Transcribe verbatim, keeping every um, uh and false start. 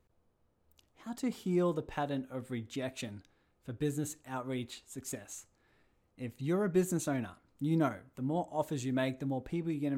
How to heal the pattern of rejection for business outreach success. If you're a business owner, you know the more offers you make, the more people you're going